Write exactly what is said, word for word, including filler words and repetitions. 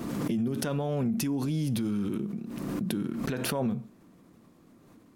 et notamment une théorie de, de plateforme